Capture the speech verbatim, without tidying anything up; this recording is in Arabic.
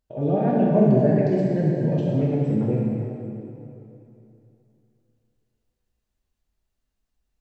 الله اعلم برضه، فاهم؟ اكيد في ناس بتبقى اشطر منك في المجال.